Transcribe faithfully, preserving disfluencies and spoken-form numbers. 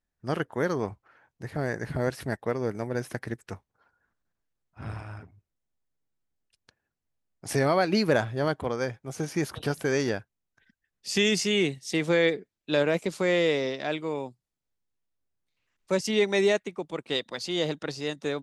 No recuerdo. Déjame, déjame ver si me acuerdo del nombre de esta cripto. Ah, se llamaba Libra, ya me acordé. No sé si escuchaste de ella. Sí, sí, sí, fue, la verdad es que fue algo, fue así bien mediático porque, pues sí, es el presidente de un